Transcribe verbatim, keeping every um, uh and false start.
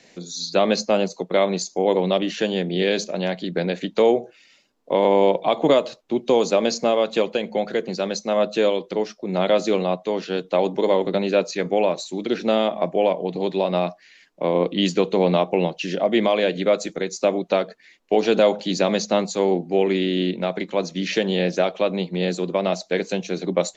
zamestnanecko-právnych sporov, navýšenie miest a nejakých benefitov. Akurát tuto zamestnávateľ, ten konkrétny zamestnávateľ trošku narazil na to, že tá odborová organizácia bola súdržná a bola odhodlaná ísť do toho naplno. Čiže aby mali aj diváci predstavu, tak požiadavky zamestnancov boli napríklad zvýšenie základných miest o dvanásť percent, čo je zhruba